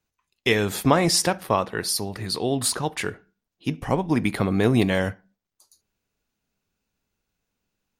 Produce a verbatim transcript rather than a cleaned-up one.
If my stepfather sold his old sculpture, he'd probably become a millionaire.